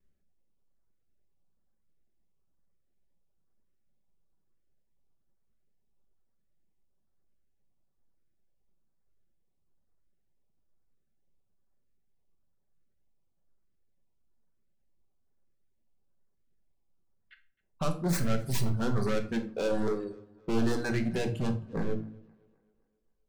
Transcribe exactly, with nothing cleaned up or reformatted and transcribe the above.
Haklısın, haklısın kanka. Zaten e, böyle yerlere giderken e,